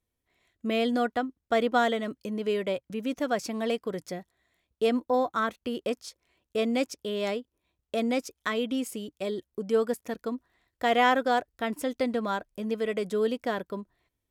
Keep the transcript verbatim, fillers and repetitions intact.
മേൽനോട്ടം, പരിപാലനം എന്നിവയുടെ വിവിധ വശങ്ങളെക്കുറിച്ച് M O R T H, N H A I, N H I D C L ഉദ്യോഗസ്ഥർക്കും കരാറുകാർ കൺസൾട്ടന്റുമാർ എന്നിവരുടെ ജോലിക്കാർക്കും